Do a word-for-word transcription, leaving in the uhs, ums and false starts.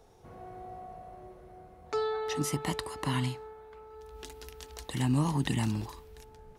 Je ne sais pas de quoi parler. De la mort ou de l'amour.